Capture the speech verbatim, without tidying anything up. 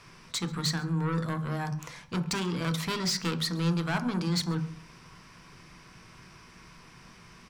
til på samme måde at være en del af et fællesskab, som egentlig var dem en lille smule